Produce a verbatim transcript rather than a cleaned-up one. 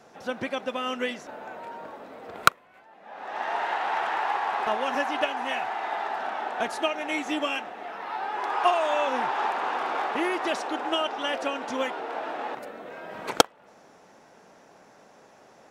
And pick up the boundaries. Now what has he done here? It's not an easy one. Oh, he just could not latch on to it.